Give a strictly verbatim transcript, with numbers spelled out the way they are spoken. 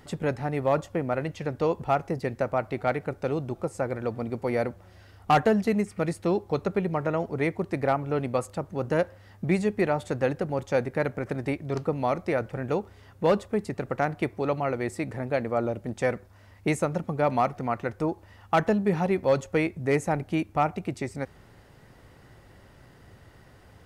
ప్రధాని వాజ్పేయి మరణించడంతో భారతీయ జనతా పార్టీ కార్యకర్తలు దుఃఖసాగరంలో మునిగిపోయారు. అటల్జీని స్మరిస్తూ కొత్తపల్లి మండలం రేకుర్తి గ్రామంలోని బస్టాప్ వద్ద బీజేపీ రాష్ట్ర దళిత మోర్చా అధికార ప్రతినిధి దుర్గం మారుతి ఆధ్వర్యంలో వాజ్పేయి చిత్రపటానికి పూలమాల వేసి ఘనంగా నివాళులర్పించారు. ఈ సందర్భంగా మారుతి మాట్లాడుతూ అటల్ బిహారీ వాజ్పేయి దేశానికి పార్టీకి చేసిన